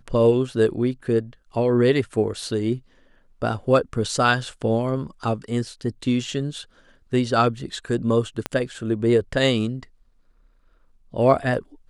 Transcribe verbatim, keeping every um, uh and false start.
suppose that we could already foresee by what precise form of institutions these objects could most effectually be attained, or at